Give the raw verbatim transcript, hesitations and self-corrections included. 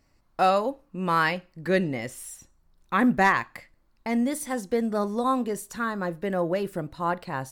Oh my goodness. I'm back. And this has been the longest time I've been away from podcasting.